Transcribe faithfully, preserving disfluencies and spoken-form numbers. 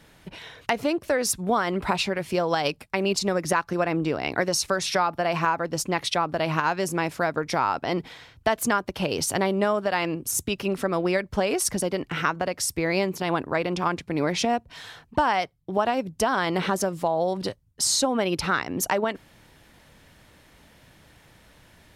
I think there's one pressure to feel like I need to know exactly what I'm doing, or this first job that I have or this next job that I have is my forever job. And that's not the case. And I know that I'm speaking from a weird place because I didn't have that experience and I went right into entrepreneurship. But what I've done has evolved so many times. I went